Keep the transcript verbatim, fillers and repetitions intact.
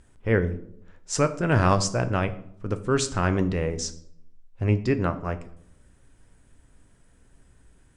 Harry slept in a house that night for the first time in days, and he did not like it.